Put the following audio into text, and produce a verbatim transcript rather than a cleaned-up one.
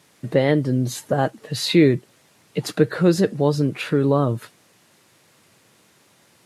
abandons that pursuit, it's because it wasn't true love.